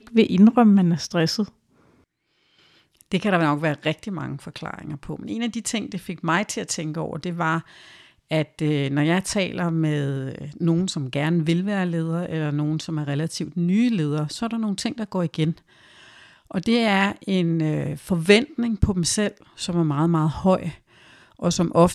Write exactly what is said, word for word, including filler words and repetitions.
vil indrømme, at man er stresset? Det kan der nok være rigtig mange forklaringer på. Men en af de ting, det fik mig til at tænke over, det var, at øh, når jeg taler med nogen, som gerne vil være leder, eller nogen, som er relativt nye ledere, så er der nogle ting, der går igen. Og det er en øh, forventning på dem selv, som er meget, meget høj, og som ofte